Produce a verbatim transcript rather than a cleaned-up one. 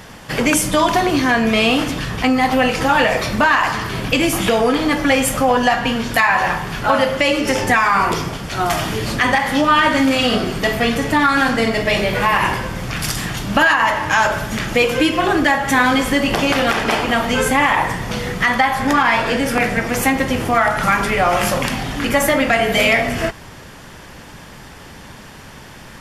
It is totally handmade and naturally colored, but it is done in a place called La Pintada, or the Painted Town. Oh. And that's why the name, the Painted Town and then the Painted Hat. But uh, the people in that town is dedicated on making of this hat. And that's why it is very representative for our country also, because everybody there